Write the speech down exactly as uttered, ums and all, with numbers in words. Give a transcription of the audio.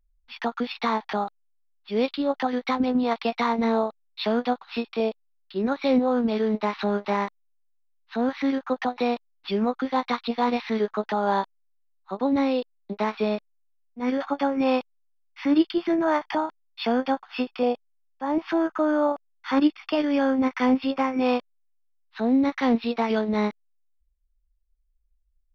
取得した後、樹液を取るために開けた穴を消毒して、木の線を埋めるんだそうだ。そうすることで、樹木が立ち枯れすることは、ほぼない、んだぜ。なるほどね。擦り傷の後、消毒して、絆創膏を貼り付けるような感じだね。そんな感じだよな。